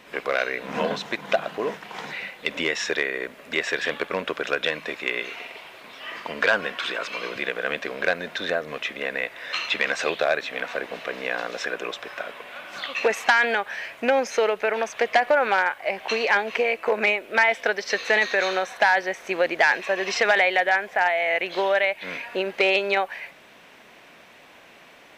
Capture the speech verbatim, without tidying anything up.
preparare un nuovo spettacolo e di essere, di essere sempre pronto per la gente che con grande entusiasmo, devo dire veramente con grande entusiasmo, ci viene, ci viene a salutare, ci viene a fare compagnia la sera dello spettacolo. Quest'anno non solo per uno spettacolo, ma è qui anche come maestro d'eccezione per uno stage estivo di danza. Lo diceva lei, la danza è rigore, mm. impegno.